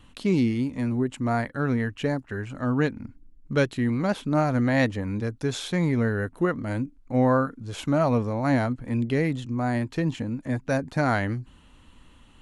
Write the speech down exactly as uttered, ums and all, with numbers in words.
key in which my earlier chapters are written. But you must not imagine that this singular equipment or the smell of the lamp engaged my attention at that time.